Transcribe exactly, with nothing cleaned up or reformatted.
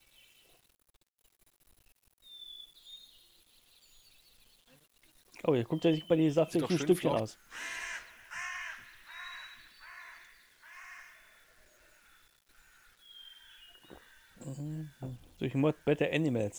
Oh, jetzt guckt er sich bei die saftigen Stückchen aus. Durch Mod Better Animals.